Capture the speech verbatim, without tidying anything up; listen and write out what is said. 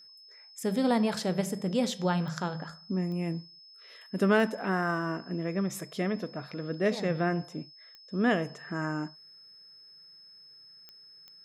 סביר להניח שהווסת תגיע שבועיים אחר כך. מעניין. את אומרת, אני רגע מסכמת אותך, לוודא שהבנתי. את אומרת,